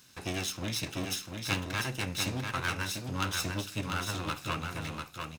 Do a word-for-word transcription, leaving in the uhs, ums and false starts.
aquelles sol·licituds que encara que han sigut pagades no han sigut firmades electrònicament.